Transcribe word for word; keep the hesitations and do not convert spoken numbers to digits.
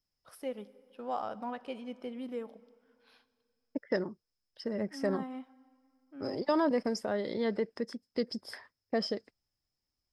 série, tu vois, dans laquelle il était lui l'héros. Excellent. C'est excellent. Ouais, Euh, ouais. Il y en a des comme ça. Il y a des petites pépites cachées.